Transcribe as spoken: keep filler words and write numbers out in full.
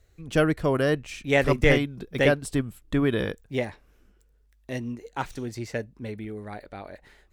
Jericho and Edge yeah, campaigned they did. against they, him doing it. Yeah. And afterwards he said, maybe you were right about it.